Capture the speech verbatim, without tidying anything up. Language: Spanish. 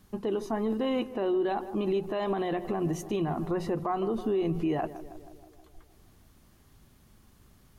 Durante los años de dictadura milita de manera clandestina, reservando su identidad.